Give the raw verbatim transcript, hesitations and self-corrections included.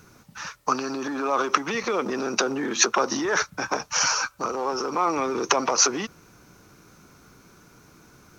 On est un élu de la République, bien entendu, c'est pas d'hier. Malheureusement, le temps passe vite.